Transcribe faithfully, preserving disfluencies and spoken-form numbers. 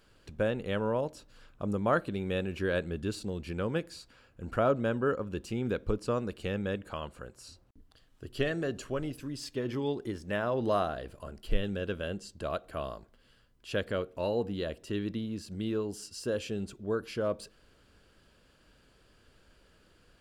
Ben Amirault. I'm the marketing manager at Medicinal Genomics and proud member of the team that puts on the CanMed conference. The CanMed twenty-three schedule is now live on can med events dot com. Check out all the activities, meals, sessions, workshops,